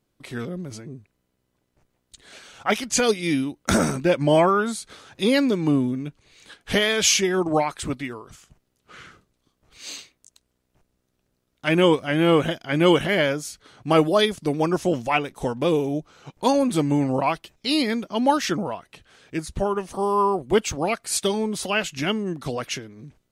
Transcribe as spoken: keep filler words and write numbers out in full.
here that I'm missing. I can tell you that Mars and the moon has shared rocks with the Earth. I know, I know, I know it has. My wife, the wonderful Violet Corbeau, owns a moon rock and a Martian rock. It's part of her witch rock stone slash gem collection.